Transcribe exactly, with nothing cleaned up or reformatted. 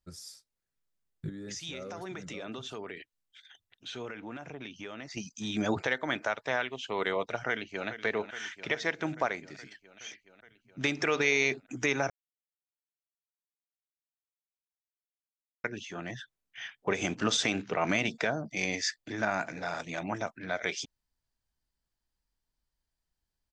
Has Sí, he evidenciado, estado experimentado investigando antes. sobre, sobre algunas religiones y, y me gustaría comentarte algo sobre otras religiones, pero quería hacerte un paréntesis. Dentro de, de las religiones, por ejemplo, Centroamérica es la, la digamos, la, la región